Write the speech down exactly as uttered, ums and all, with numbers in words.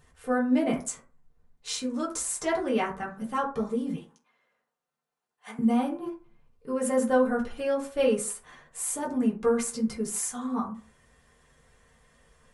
For a minute, she looked steadily at them without believing. And then it was as though her pale face suddenly burst into song.